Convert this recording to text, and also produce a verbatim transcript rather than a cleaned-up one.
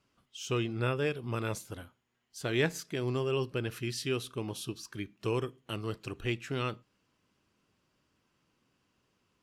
Soy Nader Manastra. ¿Sabías que uno de los beneficios como suscriptor a nuestro Patreon